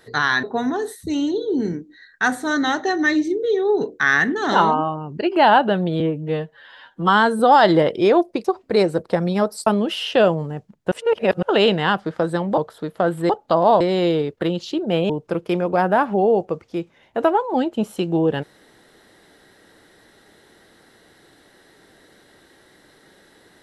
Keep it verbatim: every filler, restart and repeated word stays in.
Ah, como assim? A sua nota é mais de mil. Ah, não. Ah, obrigada, amiga. Mas olha, eu fiquei surpresa, porque a minha autoestima no chão, né? Então, eu falei, né? Ah, fui fazer um box, fui fazer foto, preenchimento, troquei meu guarda-roupa, porque eu tava muito insegura.